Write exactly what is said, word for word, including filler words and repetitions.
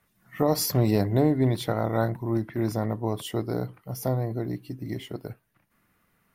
راست میگه. نمیبینی چقدر رنگ روی پیرزنه باز شده؟ اصلا انگار یکی دیگه شده.